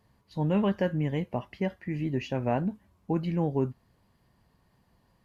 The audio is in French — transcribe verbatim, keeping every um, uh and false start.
Son œuvre est admirée par Pierre Puvis de Chavannes, Odilon Redon.